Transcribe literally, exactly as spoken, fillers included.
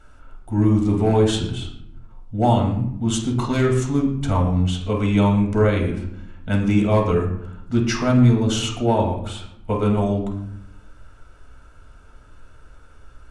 grew the voices. One was the clear flute tones of a young brave, and the other the tremulous squawks of an old